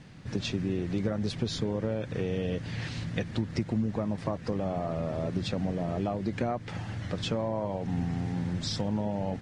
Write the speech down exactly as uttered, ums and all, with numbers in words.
Di, di grande spessore e, e tutti comunque hanno fatto la, diciamo, la, l'Audi Cup, perciò mh, sono